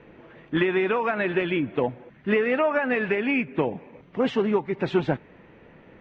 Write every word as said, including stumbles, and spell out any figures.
le derogan el delito, le derogan el delito. Por eso digo que estas son esas